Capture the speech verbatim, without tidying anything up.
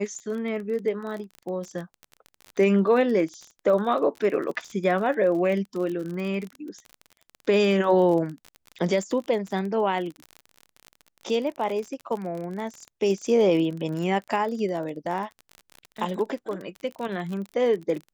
estos nervios de mariposa. Tengo el estómago, pero lo que se llama revuelto de los nervios. Pero ya estuve pensando algo. ¿Qué le parece como una especie de bienvenida cálida, verdad? Algo que conecte con la gente desde el